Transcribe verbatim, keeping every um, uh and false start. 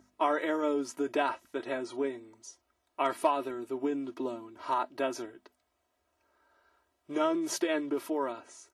Our arrow's the death that has wings, our father the wind-blown hot desert. None stand before us,